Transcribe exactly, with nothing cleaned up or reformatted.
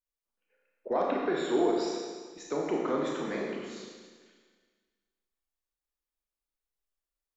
Quatro pessoas estão tocando instrumentos?